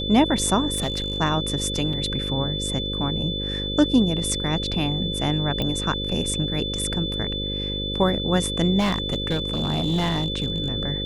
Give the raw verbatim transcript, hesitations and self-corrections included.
"Never saw such clouds of stingers before," said Corny, looking at his scratched hands and rubbing his hot face in great discomfort, for it was the gnat that drove the lion mad, you remember.